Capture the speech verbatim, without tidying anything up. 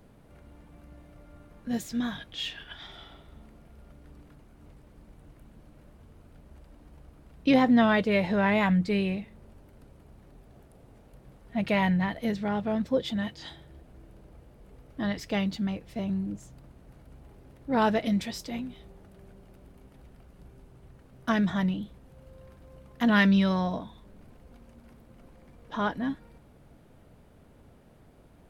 this much. You have no idea who I am, do you? Again, that is rather unfortunate. And it's going to make things rather interesting. I'm Honey. And I'm your partner?